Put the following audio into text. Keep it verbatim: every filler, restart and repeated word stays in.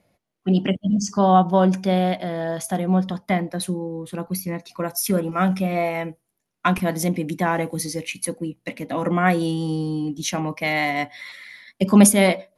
Quindi preferisco a volte, ehm, stare molto attenta su sulla questione articolazioni, ma anche anche ad esempio evitare questo esercizio qui, perché da ormai diciamo che è come se